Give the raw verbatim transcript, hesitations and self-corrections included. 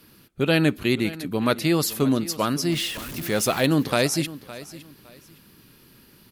Hört eine Predigt über Matthäus fünfundzwanzig, die Verse einunddreißig